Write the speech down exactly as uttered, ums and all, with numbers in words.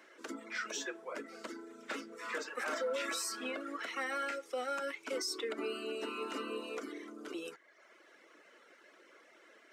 intrusive way. Because it hasn't changed. Of course you have a history.